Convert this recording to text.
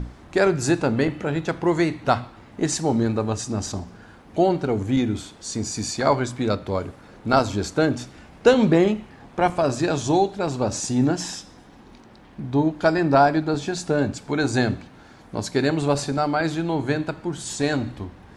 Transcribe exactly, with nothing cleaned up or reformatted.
Quero dizer também para a gente aproveitar esse momento da vacinação contra o vírus sincicial respiratório nas gestantes, também para fazer as outras vacinas do calendário das gestantes. Por exemplo, nós queremos vacinar mais de noventa por cento